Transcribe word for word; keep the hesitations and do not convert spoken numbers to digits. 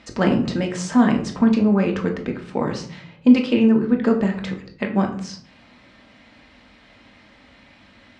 explained to make signs pointing away toward the big forest, indicating that we would go back to it at once.